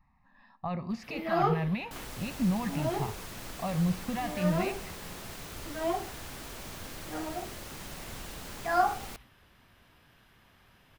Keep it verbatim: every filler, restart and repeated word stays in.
और उसके कॉर्नर में एक नोट लिखा और मुस्कुराते हुए